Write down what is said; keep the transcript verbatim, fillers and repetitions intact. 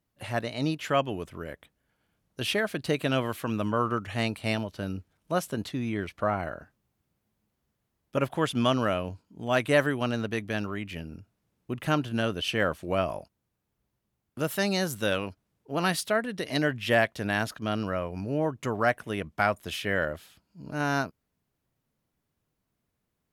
had any trouble with Rick. The sheriff had taken over from the murdered Hank Hamilton less than two years prior. But of course Monroe, like everyone in the Big Bend region, would come to know the sheriff well. The thing is, though, when I started to interject and ask Monroe more directly about the sheriff, uh,